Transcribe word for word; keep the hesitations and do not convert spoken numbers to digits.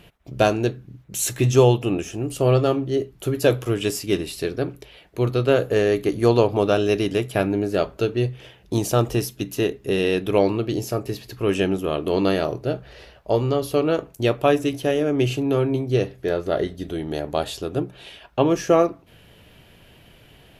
Ben de sıkıcı olduğunu düşündüm. Sonradan bir TÜBİTAK projesi geliştirdim. Burada da e, YOLO modelleriyle kendimiz yaptığı bir insan tespiti, e, drone'lu bir insan tespiti projemiz vardı. Onay aldı. Ondan sonra yapay zekaya ve machine learning'e biraz daha ilgi duymaya başladım. Ama şu an